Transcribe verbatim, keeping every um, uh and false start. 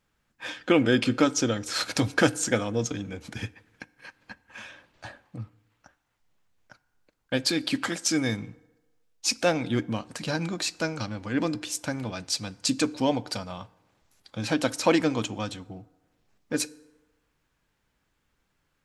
그럼 왜 규카츠랑 돈까스가 나눠져 있는데? 애초에 규카츠는 식당, 요, 막, 특히 한국 식당 가면 뭐 일본도 비슷한 거 많지만 직접 구워 먹잖아. 그래서 살짝 설 익은 거 줘가지고. 그래서